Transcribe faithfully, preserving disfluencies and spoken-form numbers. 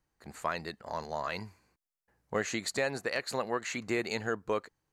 You can find it online, where she extends the excellent work she did in her book,